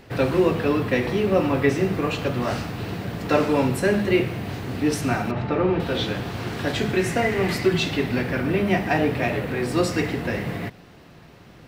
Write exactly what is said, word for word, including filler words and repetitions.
Прогулок Калыка Киева, магазин Крошка два. В торговом центре «Весна» на втором этаже. Хочу представить вам стульчики для кормления Арикари, производства Китай.